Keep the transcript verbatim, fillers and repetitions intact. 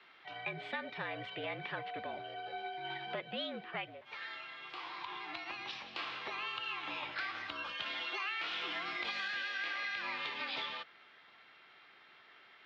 and sometimes be uncomfortable. But being pregnant...